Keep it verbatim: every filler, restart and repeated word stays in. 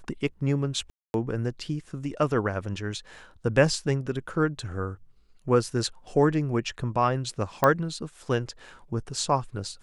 the ichneumon probe and the teeth of the other Ravengers, the best thing that occurred to her was this hoarding which combines the hardness of flint with the softness